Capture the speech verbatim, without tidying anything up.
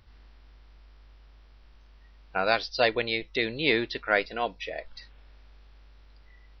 Now that's to say when you do new to create an object.